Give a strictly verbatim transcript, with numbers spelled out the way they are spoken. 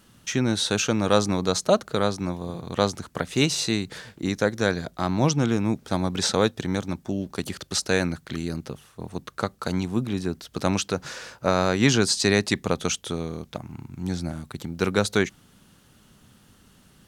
Мужчины совершенно разного достатка, разного, разных профессий и так далее. А можно ли, ну, там, обрисовать примерно пул каких-то постоянных клиентов? Вот как они выглядят? Потому что э, есть же этот стереотип про то, что, там, не знаю, каким-то дорогостоящим